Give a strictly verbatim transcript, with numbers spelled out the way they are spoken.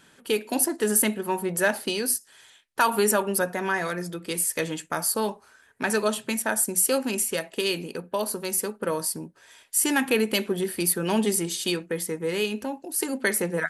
Porque com certeza sempre vão vir desafios, talvez alguns até maiores do que esses que a gente passou, mas eu gosto de pensar assim, se eu venci aquele, eu posso vencer o próximo. Se naquele tempo difícil eu não desisti, eu perseverei, então eu consigo perseverar